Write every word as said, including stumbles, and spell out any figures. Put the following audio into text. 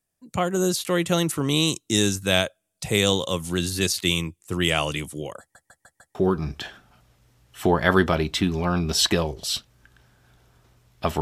part of the storytelling for me is that tale of resisting the reality of war. Important for everybody to learn the skills